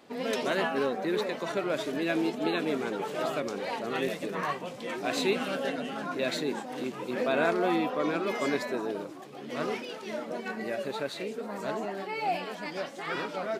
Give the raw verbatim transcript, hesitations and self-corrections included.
¿Vale? Pero tienes que cogerlo así. Mira mi, mira mi mano, esta mano, la mano izquierda. Así y así. Y, y pararlo y ponerlo con este dedo. ¿Vale? Y haces así, ¿vale? ¿Vale?